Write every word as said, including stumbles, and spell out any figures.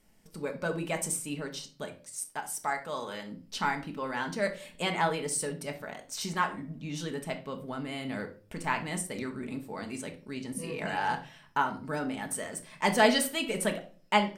but we get to see her like that sparkle and charm people around her. Anne Elliot is so different. She's not usually the type of woman or protagonist that you're rooting for in these like Regency mm-hmm. era um, romances. And so I just think it's like, and